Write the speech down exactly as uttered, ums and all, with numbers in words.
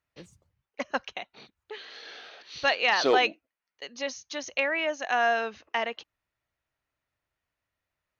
Is okay. But yeah, So like, just just areas of etiquette